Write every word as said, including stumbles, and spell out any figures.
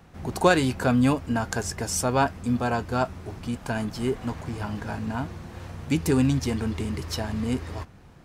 Gutwara iyi kamyo ni akazi gasaba imbaraga, ubwitange no kwihangana bitewe n'ingendo ndende cyane.